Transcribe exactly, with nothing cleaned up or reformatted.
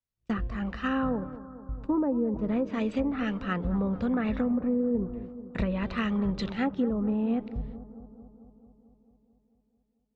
จากทางเข้าผู้มาเยือนจะได้ใช้เส้นทางผ่านอุโมงค์ต้นไม้ร่มรื่นระยะทาง หนึ่งจุดห้า กิโลเมตร